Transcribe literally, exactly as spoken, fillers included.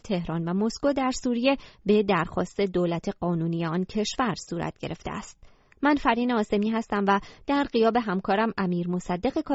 تهران و مسکو در سوریه به درخواست دولت قانونی آن کشور صورت گرفته است. من فرین عاصمی هستم و در غیاب همکارم امیر مصدق